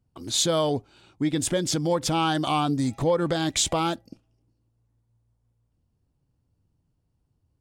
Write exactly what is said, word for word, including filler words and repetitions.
So we can spend some more time on the quarterback spot.